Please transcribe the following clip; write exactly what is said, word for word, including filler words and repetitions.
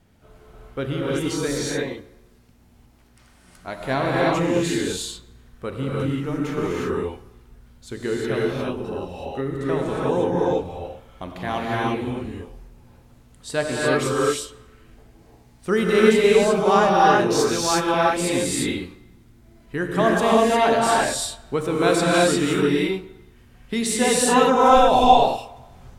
but he was the same. I counted out Judas, but he proved untrue. So go tell the world, go tell the world, I'm counting on you. Second verse. Three days gone by, and still I can't see. Here comes Ananias with a message for thee. He said, Brother Paul,